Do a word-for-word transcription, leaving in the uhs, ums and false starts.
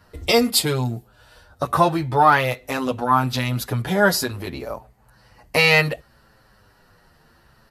into a Kobe Bryant and LeBron James comparison video. And